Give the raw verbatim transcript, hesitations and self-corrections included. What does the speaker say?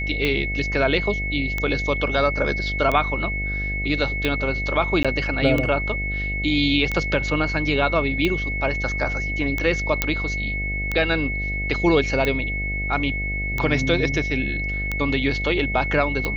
eh, les queda lejos y fue, les fue otorgada a través de su trabajo, ¿no? Ellos las obtienen a través de su trabajo y las dejan ahí claro. un rato, y estas personas han llegado a vivir, usurpar estas casas, y tienen tres, cuatro hijos y ganan, te juro, el salario mínimo. A mí, con mm. esto, este es el donde yo estoy, el background de donde